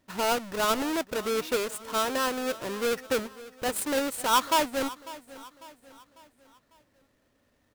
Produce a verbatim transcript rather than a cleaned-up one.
ग्रामीणप्रदेशे स्थानानि अन्वेष्टुं तस्मै साहाय्यं